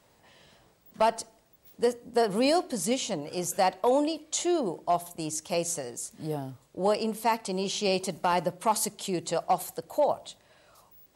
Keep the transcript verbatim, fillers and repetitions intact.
But the, the real position is that only two of these cases yeah. were in fact initiated by the prosecutor of the court.